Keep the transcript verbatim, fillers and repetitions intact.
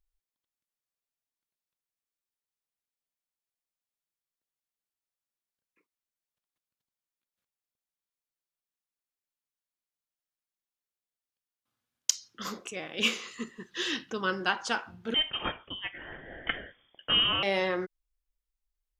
Ok, domandaccia brutta. Ehm,